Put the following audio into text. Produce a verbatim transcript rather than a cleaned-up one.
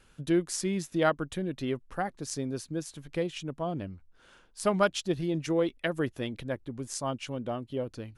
Duke seized the opportunity of practicing this mystification upon him. So much did he enjoy everything connected with Sancho and Don Quixote.